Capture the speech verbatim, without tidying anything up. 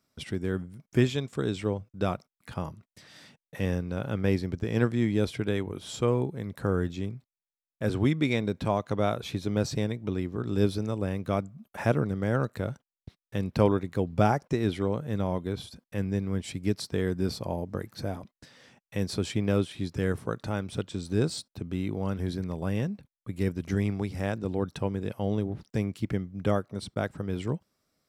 ministry there, vision for israel dot com. And uh, amazing. But the interview yesterday was so encouraging. As we began to talk about, she's a Messianic believer, lives in the land. God had her in America and told her to go back to Israel in August. And then when she gets there, this all breaks out. And so she knows she's there for a time such as this, to be one who's in the land. We gave the dream we had. The Lord told me the only thing keeping darkness back from Israel